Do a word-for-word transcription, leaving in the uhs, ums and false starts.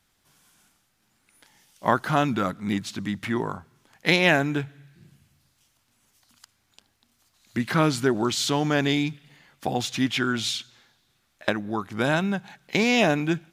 Our conduct needs to be pure. And because there were so many false teachers at work then, and